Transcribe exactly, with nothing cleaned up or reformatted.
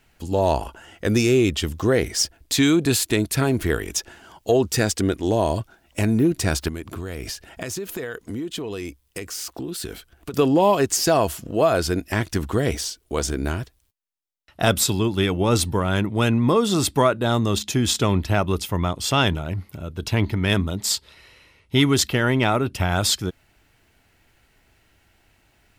law, and the age of grace, two distinct time periods, Old Testament law and New Testament grace, as if they're mutually exclusive. But the law itself was an act of grace, was it not? Absolutely it was, Brian. When Moses brought down those two stone tablets from Mount Sinai, uh, the Ten Commandments, he was carrying out a task that